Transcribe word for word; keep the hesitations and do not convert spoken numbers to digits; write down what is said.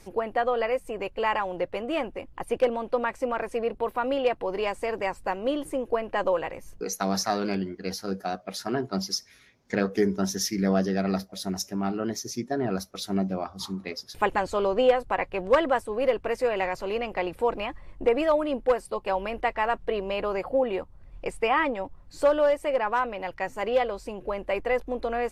cincuenta dólares si declara un dependiente. Así que el monto máximo a recibir por familia podría ser de hasta mil cincuenta dólares. Está basado en el ingreso de cada persona, entonces creo que entonces sí le va a llegar a las personas que más lo necesitan y a las personas de bajos ingresos. Faltan solo días para que vuelva a subir el precio de la gasolina en California debido a un impuesto que aumenta cada primero de julio. Este año, solo ese gravamen alcanzaría los cincuenta y tres punto nueve